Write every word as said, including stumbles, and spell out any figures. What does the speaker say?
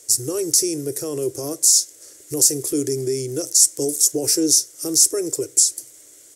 There's nineteen Meccano parts, not including the nuts, bolts, washers and spring clips.